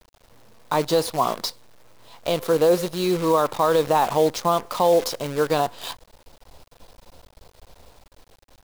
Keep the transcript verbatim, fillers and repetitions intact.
I just won't. And for those of you who are part of that whole Trump cult and you're going to...